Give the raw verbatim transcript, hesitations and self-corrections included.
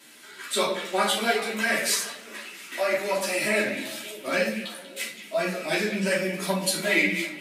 So watch what I do next. I go to him, right? I, I didn't let him come to me.